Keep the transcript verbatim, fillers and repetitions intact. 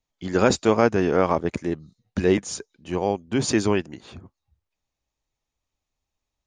Il restera d'ailleurs avec les Blades durant deux saisons et demie.